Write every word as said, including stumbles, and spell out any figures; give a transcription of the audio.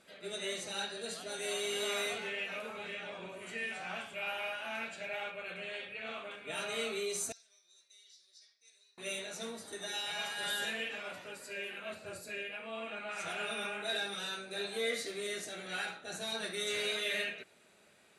दिवदेशाचतुष्पदे या देवी सर्वभूतेषु शक्तिरूपेण संस्थिता नमस्तस्यै नमस्तस्यै नमो नमः सर्वमङ्गलमाङ्गल्ये शिवे सर्वार्थसाधके